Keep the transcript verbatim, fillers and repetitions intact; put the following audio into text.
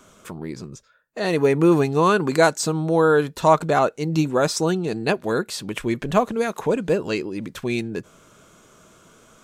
from reasons. Anyway, moving on, we got some more talk about indie wrestling and networks, which we've been talking about quite a bit lately between the